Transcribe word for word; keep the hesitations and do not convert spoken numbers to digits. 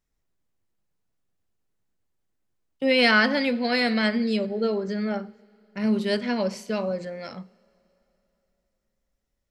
对呀，他女朋友也蛮牛的，我真的，哎，我觉得太好笑了，真的。